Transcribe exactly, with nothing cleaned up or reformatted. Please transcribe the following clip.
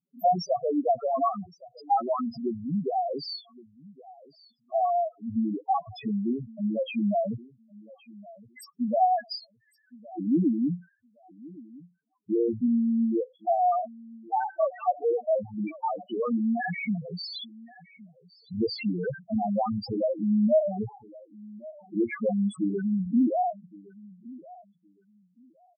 One stuff that we got going on, I wanted to give you guys uh, the opportunity and let you know that we will be uh, at a couple of the outdoor nationals this year, and I wanted to let you know which ones we are going to be at.